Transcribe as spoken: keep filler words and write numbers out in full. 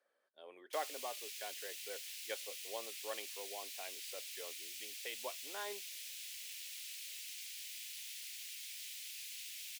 Uh, when we were talking about those contracts there, guess what? The one that's running for a long time is Seth Jones. He's being paid, what, nine...